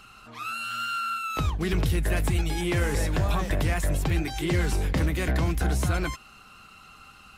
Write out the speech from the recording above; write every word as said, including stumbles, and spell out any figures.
We them kids that's in ears. Pump the gas and spin the gears. Gonna get it going to the sun.